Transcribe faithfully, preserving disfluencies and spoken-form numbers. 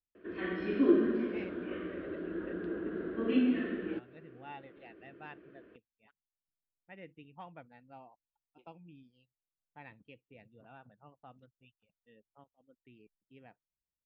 ฉันชื่อบุญฉันเป็นคนงานพวกนี้เป็นอะไรอ๋อก็ถึงว่าเลยอยากได้บ้านที่แบบเก็บเสียงไม่แต่จริงห้องแบบนั้นเราต้องมีผนังเก็บเสียงอยู่แล้วอะเหมือนห้องซ้อมดนตรีอะเออห้องซ้อมดนตรีที่แบบ